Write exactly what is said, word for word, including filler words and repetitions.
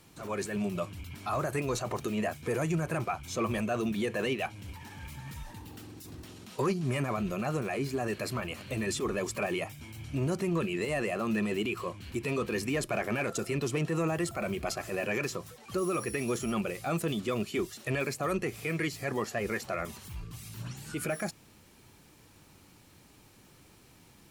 Sabores del mundo. Ahora tengo esa oportunidad, pero hay una trampa. Solo me han dado un billete de ida. Hoy me han abandonado en la isla de Tasmania, en el sur de Australia. No tengo ni idea de a dónde me dirijo, y tengo tres días para ganar ochocientos veinte dólares para mi pasaje de regreso. Todo lo que tengo es un nombre, Anthony John Hughes, en el restaurante Henry's Harborside Restaurant. Si fracaso...